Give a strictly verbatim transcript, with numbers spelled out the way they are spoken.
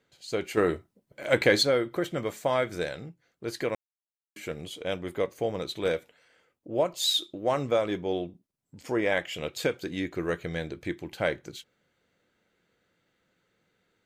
So true. Okay, so question number five then. Let's get on solutions, and we've got four minutes left. What's one valuable free action, a tip that you could recommend that people take that's